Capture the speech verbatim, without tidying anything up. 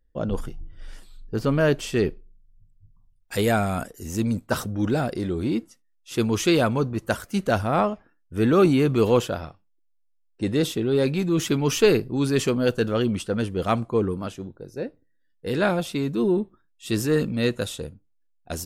אנוכי. זאת אומרת שהיה איזה מין תחבולה אלוהית, שמשה יעמוד בתחתית ההר, ולא יהיה בראש ההר. כדי שלא יגידו שמשה הוא זה שאומר את הדברים, משתמש ברמקול או משהו כזה, אלא שידעו שזה מאת השם. אז